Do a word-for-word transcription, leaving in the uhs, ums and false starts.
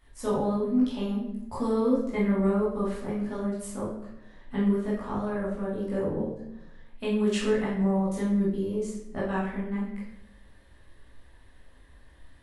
So Olwen came, clothed in a robe of flame-colored silk, and with a collar of ruddy gold, in which were emeralds and rubies, about her neck.